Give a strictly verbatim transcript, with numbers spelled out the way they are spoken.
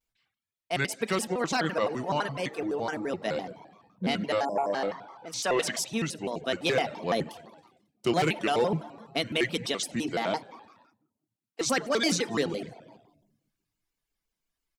And it's because what we're talking about, we want to make it, we want it real bad. And, uh, and so it's excusable, but yeah, like, to let it go and make it just be that. It's like, what is it really?